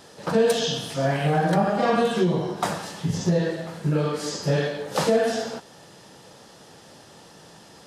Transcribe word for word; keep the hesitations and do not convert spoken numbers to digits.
touch, final quart de tour. Step, lock, step, cut.